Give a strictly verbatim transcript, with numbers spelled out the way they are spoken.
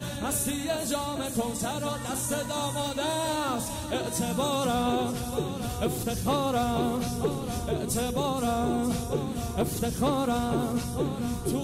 مستی جام کوثر و دست داماد است. اعتبارم افتخارم، اعتبارم افتخارم.